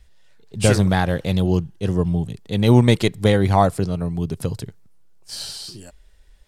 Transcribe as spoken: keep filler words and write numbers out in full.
It doesn't True. matter, and it will it'll remove it, and it will make it very hard for them to remove the filter. Yeah.